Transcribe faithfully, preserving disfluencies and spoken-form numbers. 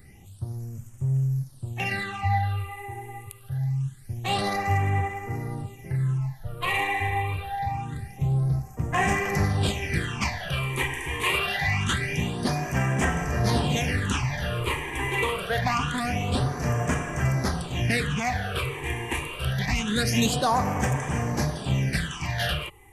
Hey, Pat, I ain't listening to start.